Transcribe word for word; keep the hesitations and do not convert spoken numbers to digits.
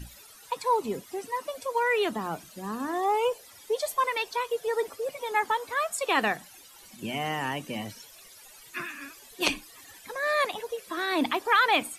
I told you, there's nothing to worry about, right? We just want to make Jackie feel included in our fun times together. Yeah, I guess. Come on, it'll be fine, I promise.